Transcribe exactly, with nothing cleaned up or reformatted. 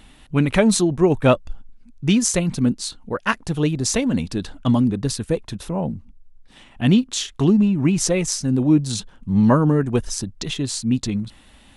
When the council broke up, these sentiments were actively disseminated among the disaffected throng, and each gloomy recess in the woods murmured with seditious meetings.